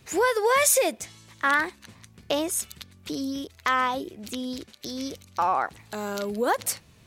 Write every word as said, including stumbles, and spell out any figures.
What was it? A S P I D E R. Uh, what?